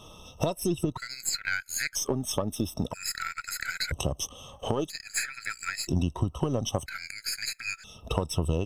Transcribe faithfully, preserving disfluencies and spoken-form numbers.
Herzlich willkommen zu der sechsundzwanzigsten Ausgabe des Culture Clubs. Heute in die Kulturlandschaft Tor zur Welt.